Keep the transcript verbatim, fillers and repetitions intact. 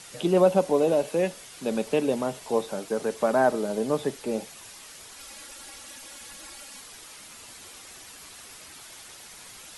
Aquí le vas a poder hacer de meterle más cosas, de repararla, de no sé qué.